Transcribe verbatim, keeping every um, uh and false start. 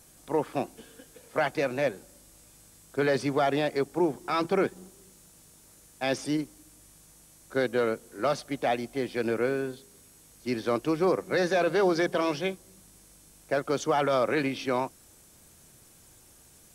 profond, fraternel que les Ivoiriens éprouvent entre eux, ainsi que de l'hospitalité généreuse qu'ils ont toujours réservée aux étrangers, quelle que soit leur religion